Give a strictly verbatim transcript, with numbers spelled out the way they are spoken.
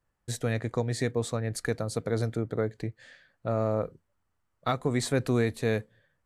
existujú nejaké komisie poslanecké, tam sa prezentujú projekty. Uh, ako vysvetľujete